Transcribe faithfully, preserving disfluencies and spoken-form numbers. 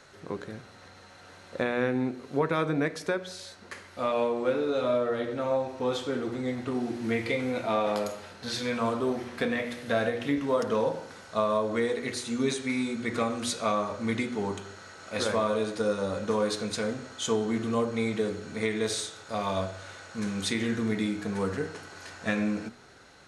Okay. And what are the next steps? Uh, well, uh, right now, first we're looking into making uh, this Linado connect directly to our D A W, uh, where its U S B becomes a MIDI port as right. far as the D A W is concerned. So we do not need a headless uh, serial to MIDI converter. And